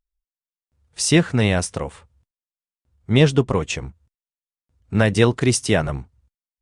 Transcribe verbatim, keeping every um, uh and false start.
Всех на и остров. Между прочим, надел крестьянам.